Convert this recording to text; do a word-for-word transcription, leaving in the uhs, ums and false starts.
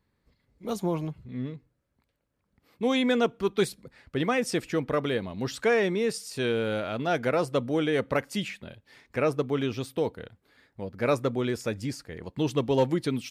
Возможно. Mm-hmm. Ну, именно, то есть, понимаете, в чем проблема? Мужская месть, она гораздо более практичная, гораздо более жестокая, вот, гораздо более садистская. Вот нужно было вытянуть